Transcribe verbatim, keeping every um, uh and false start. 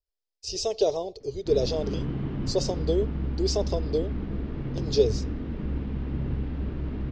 six cent quarante rue de la Gendrie, soixante-deux, deux cent trente-deux, Injez